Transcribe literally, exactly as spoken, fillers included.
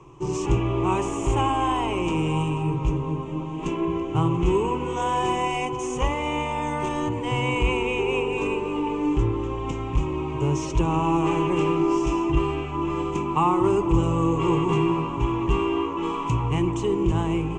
are sighing a moonlight serenade. The stars are aglow, and tonight